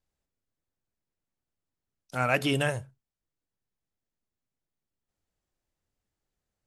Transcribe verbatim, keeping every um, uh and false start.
Ah, la China.